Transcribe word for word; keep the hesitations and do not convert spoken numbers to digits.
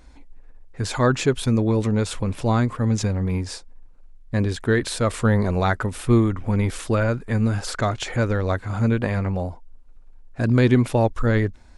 his hardships in the wilderness when flying from his enemies, and his great suffering and lack of food when he fled in the Scotch heather like a hunted animal, had made him fall prey